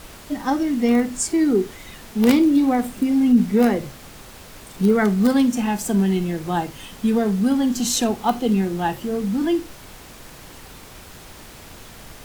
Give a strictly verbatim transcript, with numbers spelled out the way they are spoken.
other there too. When you are feeling good, you are willing to have someone in your life. You are willing to show up in your life. You are willing